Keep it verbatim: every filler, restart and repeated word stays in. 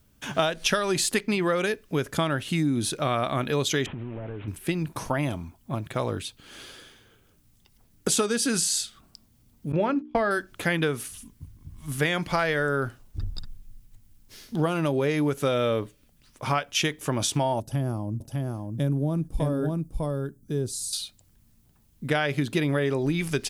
Uh, Charlie Stickney wrote it with Connor Hughes uh, on illustrations and letters and Finn Cram on colors. So this is one part kind of vampire running away with a hot chick from a small town, town, and one part, and one part this guy who's getting ready to leave the